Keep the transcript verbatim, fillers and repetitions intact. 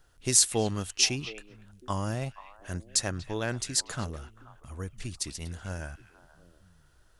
His form of cheek, eye, and temple, and his colour are repeated in her.